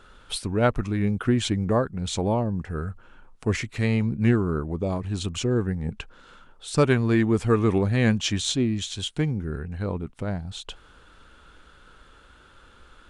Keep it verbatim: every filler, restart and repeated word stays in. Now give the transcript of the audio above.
The rapidly increasing darkness alarmed her, for she came nearer without his observing it. Suddenly, with her little hand, she seized his finger and held it fast.